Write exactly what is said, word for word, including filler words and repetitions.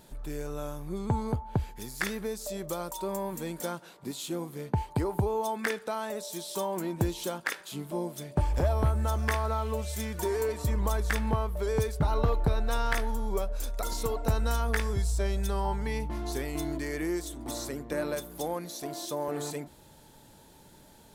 Pela rua, exibe esse batom, vem cá, deixa eu ver, que eu vou aumentar esse som e deixar te envolver. Ela namora a lucidez e mais uma vez tá louca na rua, tá solta na rua e sem nome, sem endereço, sem telefone, sem sono, sem...